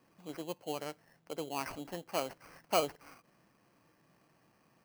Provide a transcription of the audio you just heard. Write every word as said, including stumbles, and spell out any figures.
who's a reporter for the Washington Post. Post.